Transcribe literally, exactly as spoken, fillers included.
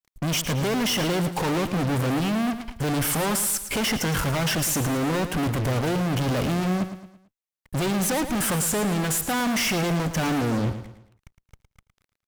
נשתדל לשלב קולות מגוונים ולפרוס קשת רחבה של סגנונות, מגדרים, גילאים, ועם זאת נפרסם מן הסתם שירים מטעמנו.